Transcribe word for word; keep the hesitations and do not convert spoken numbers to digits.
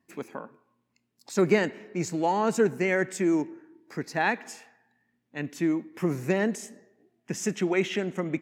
with her. So again, these laws are there to protect and to prevent the situation from